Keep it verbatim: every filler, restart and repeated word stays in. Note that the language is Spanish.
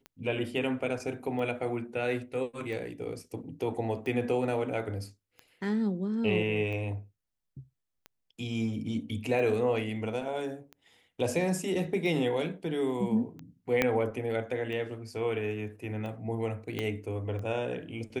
La eligieron para hacer como la facultad de historia y todo eso, to- todo, como tiene toda una volada con eso. Ah, wow. Eh, y, y, y claro, ¿no? Y en verdad eh, la sede en sí es pequeña igual, pero bueno, igual tiene harta calidad de profesores, ellos tienen unos muy buenos proyectos, en verdad. Lo